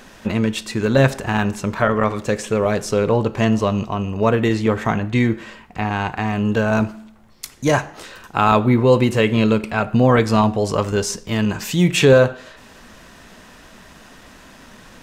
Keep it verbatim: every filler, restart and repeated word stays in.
an image to the left and some paragraph of text to the right. So it all depends on, on what it is you're trying to do. Uh, and uh, yeah, uh, we will be taking a look at more examples of this in future.